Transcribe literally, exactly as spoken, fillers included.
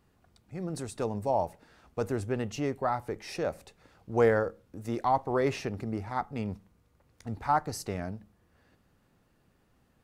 Humans are still involved, but there's been a geographic shift where the operation can be happening in Pakistan